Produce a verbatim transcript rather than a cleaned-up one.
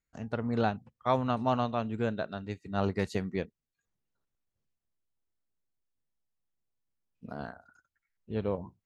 Inter Milan. Kamu mau nonton juga enggak nanti final Liga Champions? Nah, ya dong.